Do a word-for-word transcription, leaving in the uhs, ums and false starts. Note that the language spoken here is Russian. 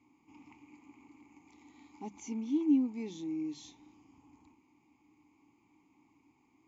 от семьи не убежишь.